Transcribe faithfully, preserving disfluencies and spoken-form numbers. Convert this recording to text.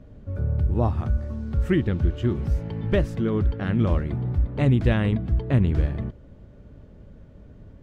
Vahak, freedom to choose. Best load and lorry. Anytime, anywhere.